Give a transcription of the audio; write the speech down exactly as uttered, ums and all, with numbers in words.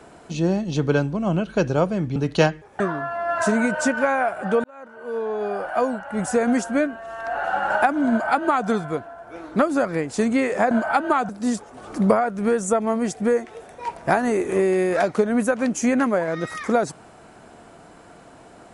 Ji ji bilendbûna nirxê diravên bîn dike. Çingî çiqa dolar ew yükselmiş bin em em mağdur bin. Ne uzakı? Çünkü her em mağdur bahat be zamamış be. Yani ekonomi zaten çüye ne var yani kılaç.